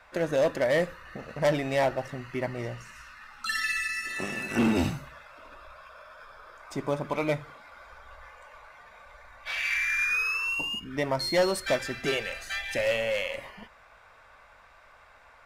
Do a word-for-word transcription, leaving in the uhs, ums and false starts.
Tres de otra, ¿eh? Alineadas en pirámides. Sí, puedes apurarle. Demasiados calcetines. Sí.